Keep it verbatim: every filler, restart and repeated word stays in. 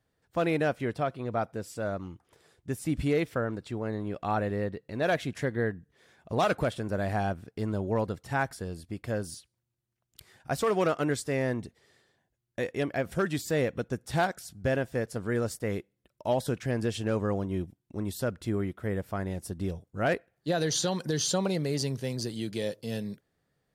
Funny enough, you were talking about this um, the C P A firm that you went and you audited, and that actually triggered a lot of questions that I have in the world of taxes, because I sort of want to understand, I, I've heard you say it, but the tax benefits of real estate also transition over when you when you sub to or you create a finance a deal, right? Yeah, there's so there's so many amazing things that you get in